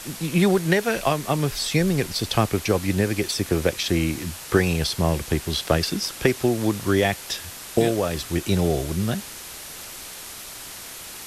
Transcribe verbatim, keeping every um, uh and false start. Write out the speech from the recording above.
You would never, I'm, I'm assuming it's a type of job you never get sick of actually bringing a smile to people's faces. People would react always with, in awe, wouldn't they?